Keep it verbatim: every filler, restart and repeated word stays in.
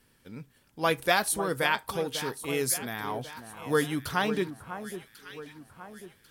Like that's where like that that's culture, where that, is, that now, is now, where you kind of